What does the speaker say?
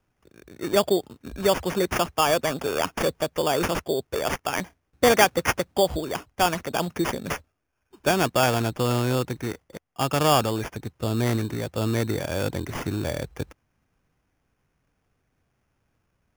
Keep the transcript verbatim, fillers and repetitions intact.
joku joskus lipsahtaa jotenkin ja sitten tulee iso skuuppi jostain. Pelkäättekö sitten kohuja? Tämä on ehkä tämä mun kysymys. Tänä päivänä toi on jotenkin aika raadollistakin tuo meininki ja tuo media ja jotenkin silleen, että